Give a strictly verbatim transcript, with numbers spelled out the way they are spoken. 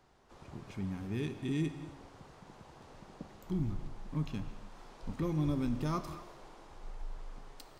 Je vais y arriver et boum. Ok. Donc là on en a vingt-quatre.